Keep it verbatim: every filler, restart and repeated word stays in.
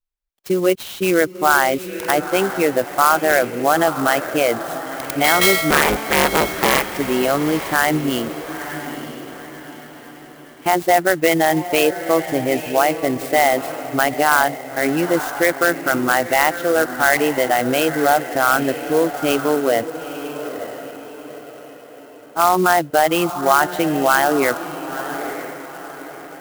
To which she replies, "I think you're the father of one of my kids." Now his mind travels back to the only time he has ever been unfaithful to his wife and says, "My God, are you the stripper from my bachelor party that I made love to on the pool table with all my buddies watching while you're